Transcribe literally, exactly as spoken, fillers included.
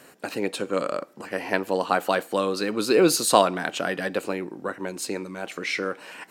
I think it took a like a handful of high fly flows. It was it was a solid match. I, I definitely recommend seeing the match for sure.